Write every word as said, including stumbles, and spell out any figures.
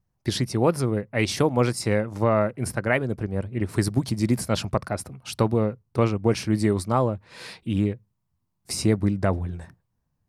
пишите отзывы, а еще можете в Инстаграме, например, или в Фейсбуке делиться нашим подкастом, чтобы тоже больше людей узнало и все были довольны.